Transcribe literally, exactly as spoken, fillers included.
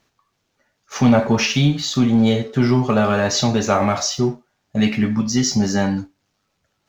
Funakoshi soulignait toujours la relation des arts martiaux avec le bouddhisme zen.